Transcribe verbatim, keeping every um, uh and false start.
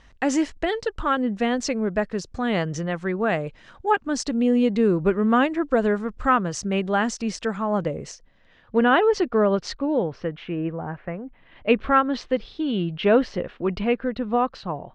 As if bent upon advancing Rebecca's plans in every way, what must Amelia do but remind her brother of a promise made last Easter holidays? "When I was a girl at school," said she, laughing, "a promise that he, Joseph, would take her to Vauxhall.